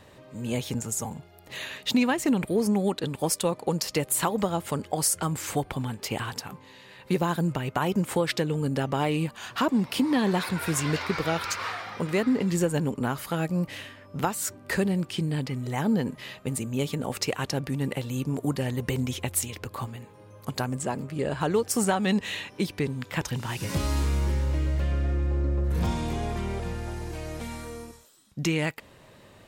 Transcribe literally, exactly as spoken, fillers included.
Märchensaison. Schneeweißchen und Rosenrot in Rostock und Der Zauberer von Oz am Vorpommern-Theater. Wir waren bei beiden Vorstellungen dabei, haben Kinderlachen für Sie mitgebracht und werden in dieser Sendung nachfragen, was können Kinder denn lernen, wenn sie Märchen auf Theaterbühnen erleben oder lebendig erzählt bekommen? Und damit sagen wir Hallo zusammen, ich bin Katrin Weigel. Der